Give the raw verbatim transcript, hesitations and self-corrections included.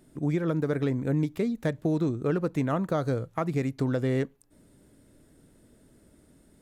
உயிரிழந்தவர்களின் எண்ணிக்கை தற்போது எழுபத்தி நான்காக அதிகரித்துள்ளது.